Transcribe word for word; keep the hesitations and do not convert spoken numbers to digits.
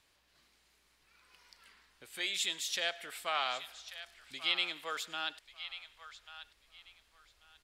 Ephesians chapter five, beginning in verse nineteen.